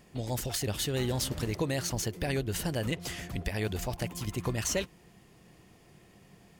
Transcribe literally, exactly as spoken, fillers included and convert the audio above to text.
ont renforcé leur surveillance auprès des commerces en cette période de fin d'année, une période de forte activité commerciale.